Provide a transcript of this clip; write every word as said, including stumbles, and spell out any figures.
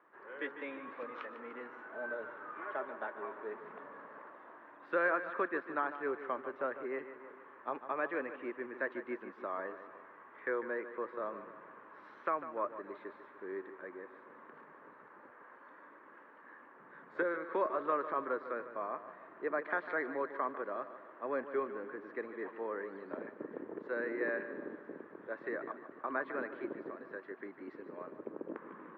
fifteen, twenty centimeters. I want to chuck them back a little bit. So I've just caught this nice little trumpeter here. I'm, I'm actually going to keep him. It's actually decent size. He'll make for some somewhat delicious food, I guess. So we've caught a lot of trumpeters so far. If I catch like more trumpeter, I won't film them because it's getting a bit boring, you know. So yeah, that's it. I'm, I'm actually going to keep this one. It's actually a pretty decent one.